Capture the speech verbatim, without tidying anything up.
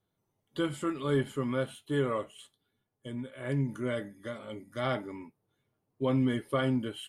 Differently from Asteros in Angragadem, one may find the